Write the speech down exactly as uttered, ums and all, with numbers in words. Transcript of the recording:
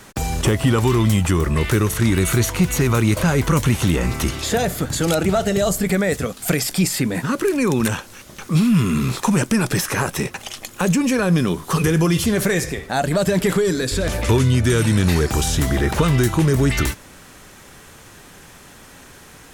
C'è chi lavora ogni giorno per offrire freschezza e varietà ai propri clienti. Chef, sono arrivate le ostriche metro, freschissime. Aprine una. Mmm, come appena pescate. Aggiungila al menù con delle bollicine fresche. Arrivate anche quelle, chef. Ogni idea di menù è possibile quando e come vuoi tu.